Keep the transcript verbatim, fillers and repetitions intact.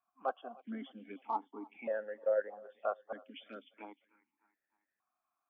much information as we possibly can regarding the suspect or suspect.